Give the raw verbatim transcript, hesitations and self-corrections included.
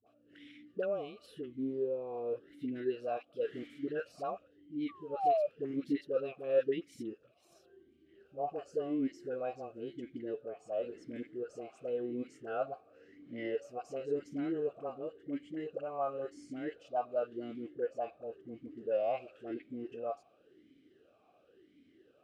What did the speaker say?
Então é isso, eu vou finalizar aqui a configuração e vocês, como vocês podem ver, é bem simples. Bom pessoal, esse foi mais um vídeo aqui da Upperside, espero que vocês tenham gostado. É, se vocês gostaram do produto, continue entrando lá no nosso site w w w ponto upperside ponto com ponto b r, fale com o nosso